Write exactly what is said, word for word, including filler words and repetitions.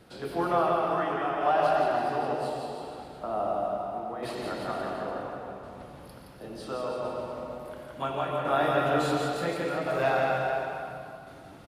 If we're not worried about lasting results, uh, we're wasting our time. And so, my wife and I have just taken up that